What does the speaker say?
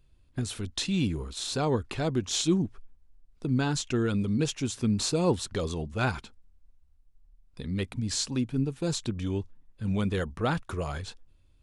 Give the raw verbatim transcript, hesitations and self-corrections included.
As for tea or sour cabbage soup, the master and the mistress themselves guzzle that. They make me sleep in the vestibule, and when their brat cries,